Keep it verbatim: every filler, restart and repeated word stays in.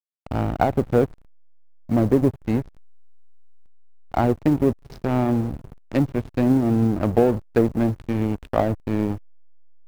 uh, epithet, my biggest piece. I think it's um, interesting and a bold statement to try to